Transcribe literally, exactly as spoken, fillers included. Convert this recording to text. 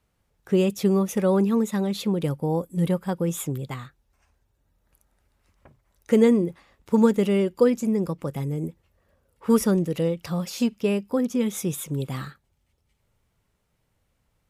그의 증오스러운 형상을 심으려고 노력하고 있습니다. 그는 부모들을 꼴짓는 것보다는 후손들을 더 쉽게 꼴지을 수 있습니다.